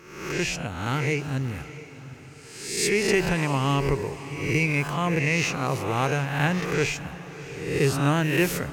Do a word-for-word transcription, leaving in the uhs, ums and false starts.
Krishna Chaitanya. Sri Chaitanya Mahaprabhu, being a combination of Radha and Krishna, is non-different